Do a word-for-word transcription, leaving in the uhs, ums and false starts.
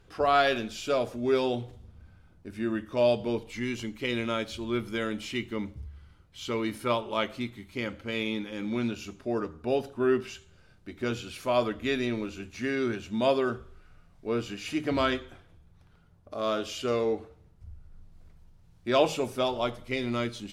pride and self-will. If you recall, both Jews and Canaanites lived there in Shechem, so he felt like he could campaign and win the support of both groups because his father Gideon was a Jew, his mother was a Shechemite, uh, so he also felt like the Canaanites and